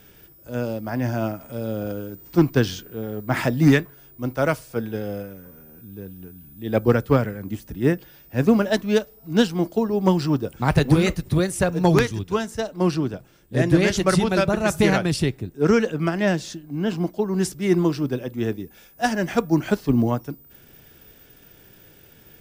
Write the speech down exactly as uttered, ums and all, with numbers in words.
معناها تنتج محليا من طرف لي لابوراتوار اندستريال. هذوما الادويه نجم نقولوا موجوده معناتها الدويات التوانسه موجوده الدويات التوانسه موجوده لان مش مربوطه برا فيها مشاكل معناها نجم نقولوا نسبيا موجوده الادويه هذه. احنا نحبوا نحثوا المواطن